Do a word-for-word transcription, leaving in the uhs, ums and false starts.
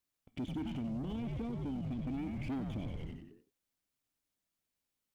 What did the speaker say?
To switch to my cell phone company, Pure Talk.